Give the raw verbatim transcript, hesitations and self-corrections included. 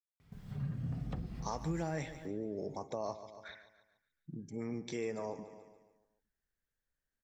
油絵。おお、また、文系の。